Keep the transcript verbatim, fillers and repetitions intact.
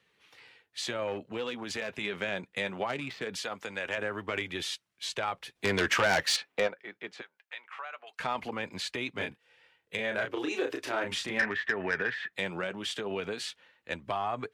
So Willie was at the event, and Whitey said something that had everybody just stopped in their tracks. And it, it's an incredible compliment and statement. And I believe at the time Stan was still with us, and Red was still with us, and Bob